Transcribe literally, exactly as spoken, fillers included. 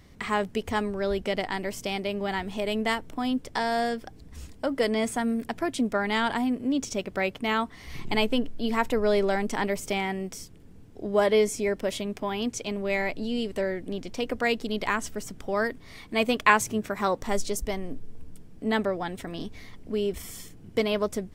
have become really good at understanding when I'm hitting that point of, oh goodness, I'm approaching burnout, I need to take a break now. And I think you have to really learn to understand what is your pushing point and where you either need to take a break, you need to ask for support. And I think asking for help has just been number one for me. We've been able to